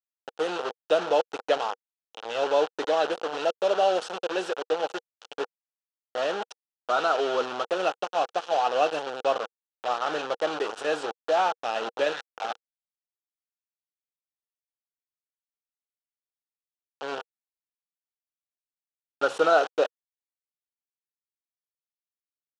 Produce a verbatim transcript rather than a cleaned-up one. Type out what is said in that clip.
فين قدام بوابه الجامعه، يعني هو بوابه الجامعه بيخرج منها الطلبه، هو سنتر لازق قدامه مفيش فاهم. فانا والمكان اللي هفتحه هفتحه على وجه من بره، فعامل مكان بازاز وبتاع فهيبان. بس انا